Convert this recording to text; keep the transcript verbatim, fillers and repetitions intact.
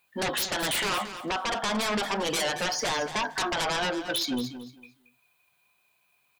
No obstant això, va pertànyer a una família de classe alta amb elevada educació.